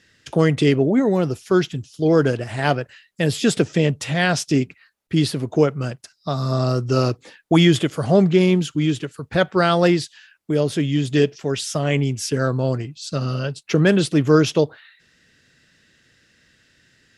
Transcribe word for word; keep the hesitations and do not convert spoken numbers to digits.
scoring table. We were one of the first in Florida to have it, and it's just a fantastic piece of equipment. Uh, the we used it for home games. We used it for pep rallies. We also used it for signing ceremonies. Uh, it's tremendously versatile.